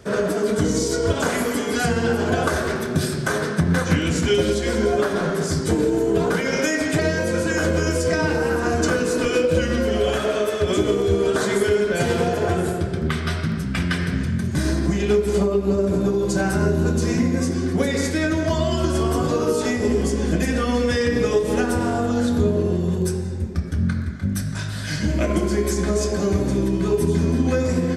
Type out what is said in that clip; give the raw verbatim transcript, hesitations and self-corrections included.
I don't think it's possible to lose the way.